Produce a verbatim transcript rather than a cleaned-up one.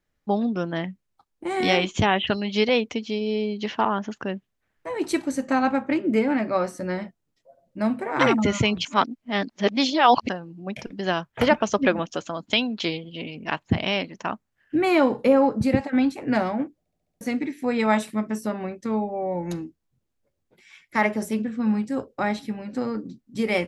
mundo, né? E É, aí se acham no direito de, de falar essas coisas. não, e tipo, você tá lá pra aprender o negócio, né? Não É, pra. você sente uma é, religião, é muito bizarro. Você já passou por alguma situação assim, de, de assédio e tal? Meu, eu diretamente não. Eu sempre fui, eu acho que uma pessoa muito. Cara, que eu sempre fui muito, eu acho que muito direta.